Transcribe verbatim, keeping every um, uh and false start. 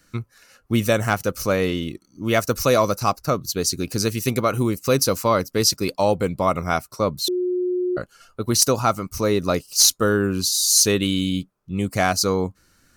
we then have to play we have to play all the top clubs basically, because if you think about who we've played so far, it's basically all been bottom half clubs. Like we still haven't played like Spurs, City, Newcastle.